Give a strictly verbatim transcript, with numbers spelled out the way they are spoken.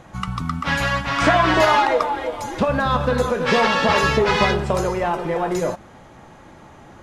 Some boy, turn off the little jump and sing and sound that we are playing. What do you?